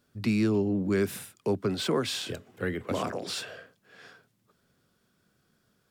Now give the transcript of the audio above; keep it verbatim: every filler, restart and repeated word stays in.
deal with open source yeah, very good question. models?